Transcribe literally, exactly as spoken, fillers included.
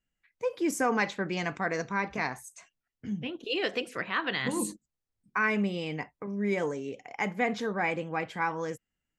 Thank you so much for being a part of the podcast. Thank you. Thanks for having us. Ooh. I mean, really, adventure writing, why travel is